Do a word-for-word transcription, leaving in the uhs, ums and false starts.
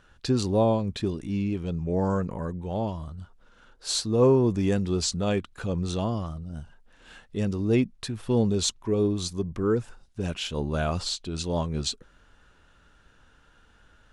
'Tis long till eve and morn are gone, slow the endless night comes on, and late to fullness grows the birth that shall last as long as